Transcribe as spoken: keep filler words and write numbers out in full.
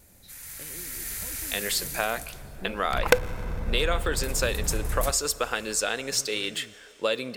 Anderson .Paak, and Rye. Nate offers insight into the process behind designing a stage, lighting